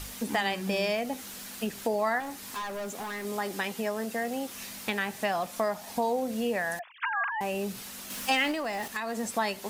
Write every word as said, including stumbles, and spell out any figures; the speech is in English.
that mm-hmm. I did before I was on like my healing journey, and I failed for a whole year. I, and I knew it. I was just like,